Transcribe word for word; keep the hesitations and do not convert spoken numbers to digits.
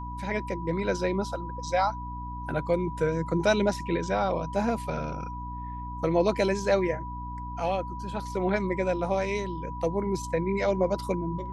في حاجات كانت جميله زي مثلا الاذاعه. انا كنت كنت انا اللي ماسك الاذاعه وقتها، ف فالموضوع كان لذيذ قوي يعني. اه كنت شخص مهم كده، اللي هو ايه، الطابور مستنيني اول ما بدخل من باب